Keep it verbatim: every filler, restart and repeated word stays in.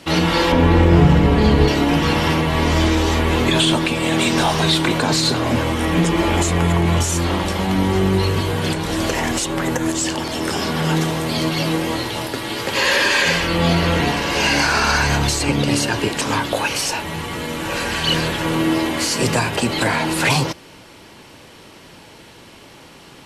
Eu só queria lhe dar uma explicação. Explicação. Explicação. Você quer saber de uma coisa? Se daqui pra frente